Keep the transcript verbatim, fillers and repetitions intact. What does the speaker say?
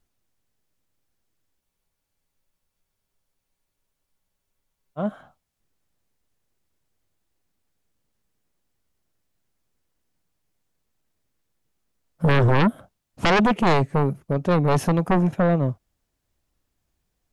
Hah? Aham. Fala de quê? Que eu- Conta aí, mas eu nunca ouvi falar não.